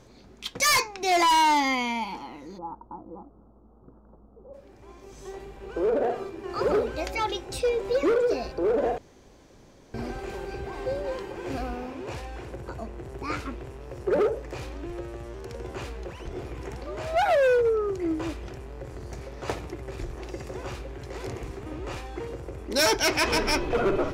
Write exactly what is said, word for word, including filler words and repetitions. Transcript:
Oh, there's only two buildings. Oh, that. Woo!